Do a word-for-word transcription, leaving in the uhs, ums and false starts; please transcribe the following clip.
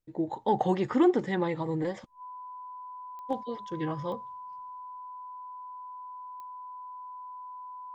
있고 어 거기 그런 데 되게 많이 가던데 서부 쪽이라서.